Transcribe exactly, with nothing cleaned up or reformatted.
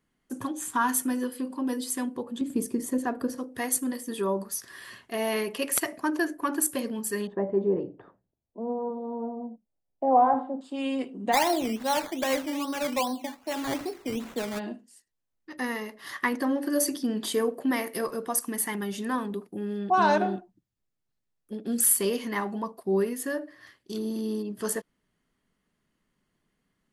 É tão fácil, mas eu fico com medo de ser um pouco difícil, porque você sabe que eu sou péssima nesses jogos. É, que que você- quantas, quantas perguntas a gente vai ter direito? Hum, eu acho que dez, eu acho dez um número bom porque é mais difícil, né? É. Ah, então vamos fazer o seguinte, eu, come... eu, eu posso começar imaginando um, um, Claro. um um ser, né, alguma coisa, e você